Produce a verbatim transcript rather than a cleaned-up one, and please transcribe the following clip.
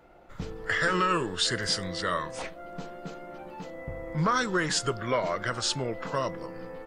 Hello, citizens of... My race, the Blarg, have a small problem.